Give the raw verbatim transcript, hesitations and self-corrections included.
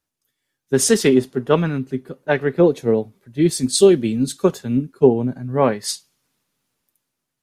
The city is predominantly agricultural, producing soybeans, cotton, corn, and rice.